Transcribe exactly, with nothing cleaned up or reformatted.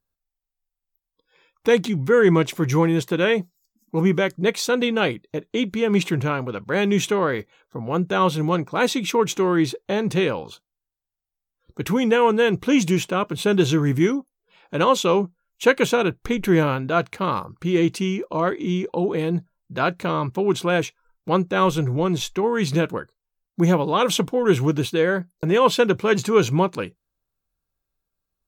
Thank you very much for joining us today. We'll be back next Sunday night at eight p.m. Eastern Time with a brand new story from one thousand one Classic Short Stories and Tales. Between now and then, please do stop and send us a review. And also, check us out at patreon dot com, P-A-T-R-E-O-N dot com forward slash one thousand one Stories Network. We have a lot of supporters with us there, and they all send a pledge to us monthly.